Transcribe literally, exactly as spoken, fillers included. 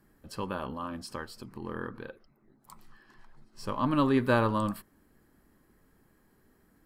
until that line starts to blur a bit. So I'm going to leave that alone.